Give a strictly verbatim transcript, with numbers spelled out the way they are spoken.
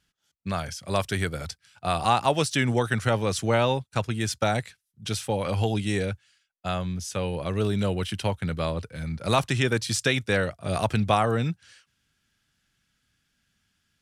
Nice. I love to hear that. Uh, I, I was doing work and travel as well a couple of years back, just for a whole year. Um, so I really know what you're talking about. And I love to hear that you stayed there uh, up in Byron.